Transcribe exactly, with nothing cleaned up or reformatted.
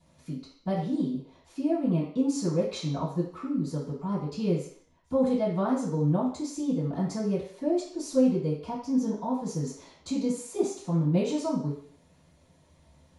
fleet, but he, fearing an insurrection of the crews of the privateers, thought it advisable not to see them until he had first persuaded their captains and officers to desist from the measures of which